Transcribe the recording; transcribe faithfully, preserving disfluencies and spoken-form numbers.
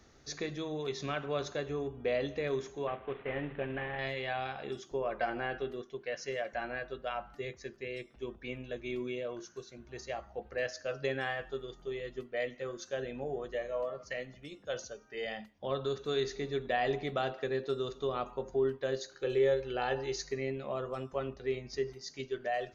इसके जो smart watch का जो बेल्ट है उसको आपको टेंट करना है या उसको हटाना है तो दोस्तों कैसे हटाना है, तो आप देख सकते हैं एक जो पिन लगी हुई है उसको सिंपली से आपको प्रेस कर देना है तो दोस्तों ये जो बेल्ट है उसका रिमूव हो जाएगा और आप चेंज भी कर सकते हैं। और दोस्तों इसके जो डायल की बात करें तो दोस्तों आपको full touch clear large screen और वन पॉइंट थ्री इंचेज इसकी जो डायल